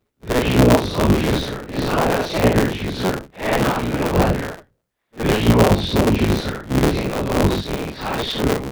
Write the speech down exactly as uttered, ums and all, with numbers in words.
Visual Soul is not a standard user and not even a blender. Visual Soul user using a low-speed touch screw